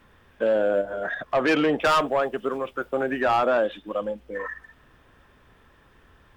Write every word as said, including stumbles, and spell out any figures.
eh, averlo in campo anche per uno spezzone di gara è sicuramente